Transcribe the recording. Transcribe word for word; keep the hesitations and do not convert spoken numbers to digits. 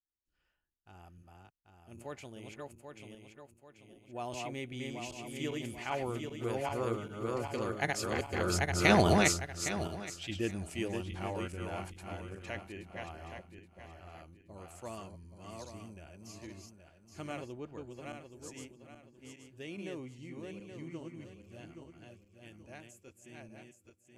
Um, uh, unfortunately, unfortunately, unfortunately, while she may be feeling empowered with her her talent, she didn't feel empowered enough to be protected by or from Xenuts who come out of the woodwork. See, they know you, and you don't know them, and that's the thing.